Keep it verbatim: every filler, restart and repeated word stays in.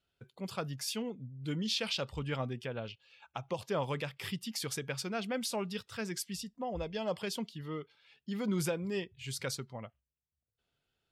Cette contradiction, Demy cherche à produire un décalage, à porter un regard critique sur ses personnages, même sans le dire très explicitement. On a bien l'impression qu'il veut, il veut nous amener jusqu'à ce point-là.